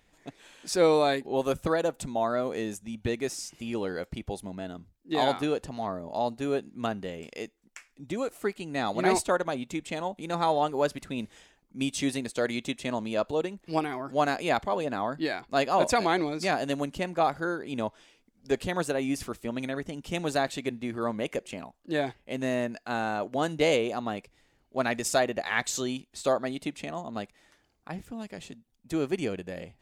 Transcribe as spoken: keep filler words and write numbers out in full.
So, like, well, the threat of tomorrow is the biggest stealer of people's momentum. Yeah. I'll do it tomorrow. I'll do it Monday. It do it freaking now. When you know, I started my YouTube channel, you know how long it was between me choosing to start a YouTube channel and me uploading? One hour. One hour. Yeah, probably an hour. Yeah. Like, oh, that's how mine was. Yeah, and then when Kim got her, you know, the cameras that I use for filming and everything, Kim was actually going to do her own makeup channel. Yeah. And then uh, one day, I'm like, when I decided to actually start my YouTube channel, I'm like, I feel like I should do a video today.